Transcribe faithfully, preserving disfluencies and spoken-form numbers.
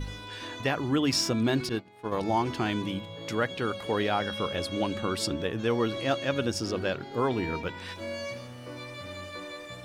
That really cemented for a long time the director choreographer as one person. There were evidences of that earlier, but